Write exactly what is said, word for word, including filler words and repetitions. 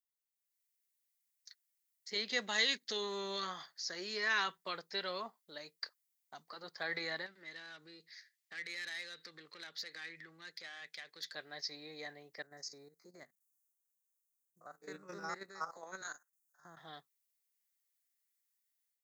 ठीक है भाई, तो सही है, आप पढ़ते रहो। लाइक आपका तो थर्ड ईयर है, मेरा अभी थर्ड ईयर आएगा तो बिल्कुल आपसे गाइड लूंगा क्या क्या कुछ करना चाहिए या नहीं करना चाहिए, ठीक है। बाकी मेरे को कॉल आ हाँ हाँ